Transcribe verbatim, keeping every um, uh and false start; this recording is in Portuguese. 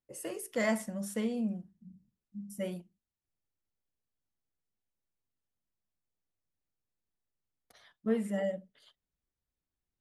Você esquece, não sei, não sei. Pois é.